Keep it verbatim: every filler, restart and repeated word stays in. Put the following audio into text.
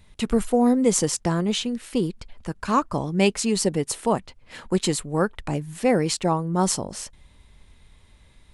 To perform this astonishing feat, the cockle makes use of its foot, which is worked by very strong muscles.